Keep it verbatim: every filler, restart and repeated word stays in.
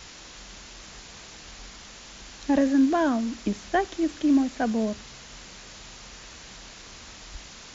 розенбаум исаакиевский мой собор.